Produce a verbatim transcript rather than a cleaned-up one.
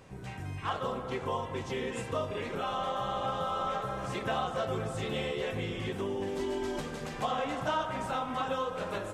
А Дон Кихот и через добрый град всегда задуль синеями идут. В поездах и самолетах